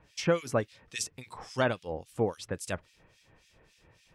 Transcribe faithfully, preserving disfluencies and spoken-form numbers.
shows like this incredible force that Steph